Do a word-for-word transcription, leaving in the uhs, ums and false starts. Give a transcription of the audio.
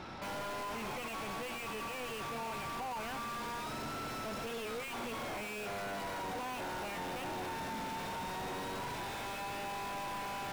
He's going to continue to do this on the corner until he reaches a flat section.